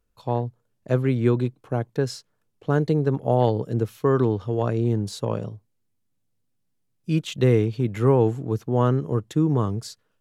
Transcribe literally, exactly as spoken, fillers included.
call every yogic practice, planting them all in the fertile Hawaiian soil. Each day he drove with one or two monks